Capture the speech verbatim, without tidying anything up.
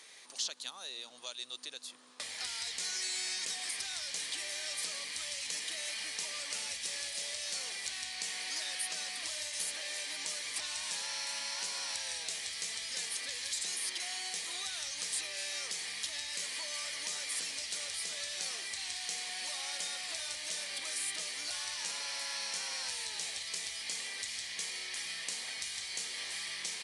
pour chacun et on va les noter là-dessus.